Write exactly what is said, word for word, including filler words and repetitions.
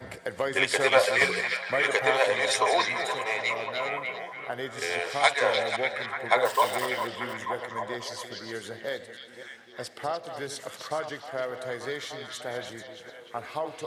Advisory services, my department and agencies across the are working to progress the rate reviews recommendations for the years ahead. As part of this, a project prioritisation strategy on how to